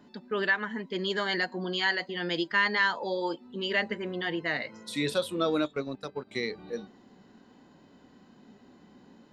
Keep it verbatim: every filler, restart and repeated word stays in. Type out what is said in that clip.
estos programas han tenido en la comunidad latinoamericana o inmigrantes de minoridades? Sí, esa es una buena pregunta porque el